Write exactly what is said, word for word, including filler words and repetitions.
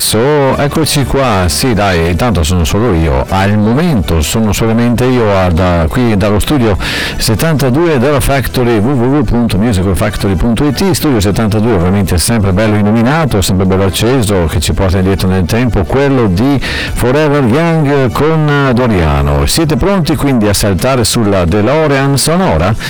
So, eccoci qua, sì dai, tanto sono solo io, al momento sono solamente io da, qui dallo studio settantadue della Factory, w w w punto musical factory punto i t. Studio settantadue ovviamente sempre bello illuminato, sempre bello acceso, che ci porta indietro nel tempo, quello di Forever Young con Doriano. Siete pronti quindi a saltare sulla DeLorean sonora?